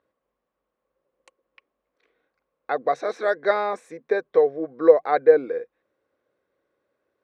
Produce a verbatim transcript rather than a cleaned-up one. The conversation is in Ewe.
Agbasasra gã si te tɔʋu blɔ aɖe le.